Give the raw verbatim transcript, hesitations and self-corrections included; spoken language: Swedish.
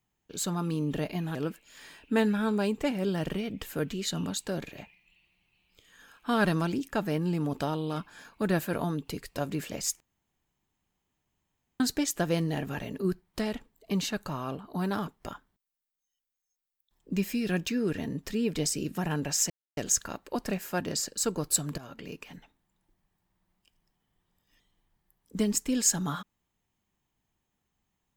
som var mindre än han själv, men han var inte heller rädd för de som var större. Haren var lika vänlig mot alla och därför omtyckt av de flesta. Hans bästa vänner var en utter, en schakal och en apa. De fyra djuren trivdes i varandras sällskap och träffades så gott som dagligen. Den stillsamma